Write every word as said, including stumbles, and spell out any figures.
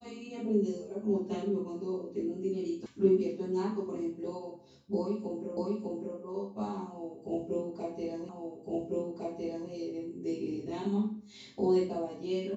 soy emprendedora como tal, yo cuando tengo un dinerito lo invierto en algo, por ejemplo, voy, compro, voy, compro ropa o compro carteras, o compro carteras de, de, de dama o de caballero